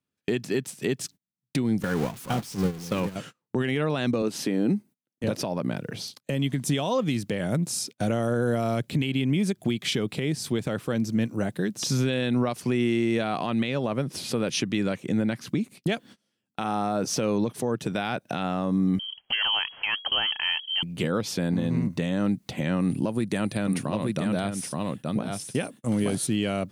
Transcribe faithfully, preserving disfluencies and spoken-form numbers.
it's it's it's doing very well for Absolutely, us. Absolutely. So yep. we're gonna get our Lambos soon. Yep. That's all that matters. And you can see all of these bands at our uh, Canadian Music Week showcase with our friends Mint Records. This is in roughly uh, on May eleventh, so that should be like in the next week. Yep. Uh, so look forward to that. Um, Garrison mm. in downtown, lovely downtown Toronto, lovely Dundas. downtown Toronto, Dundas. West. Yep. And we see uh,